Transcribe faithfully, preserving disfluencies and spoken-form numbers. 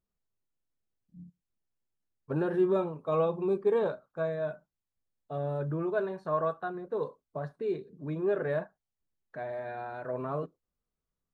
Bener sih bang, kalau aku mikirnya kayak eh, dulu kan yang sorotan itu pasti winger ya, kayak Ronaldo.